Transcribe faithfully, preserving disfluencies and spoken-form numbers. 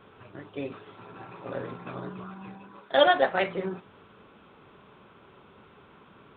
Or whatever you call it. Oh, not that fight too.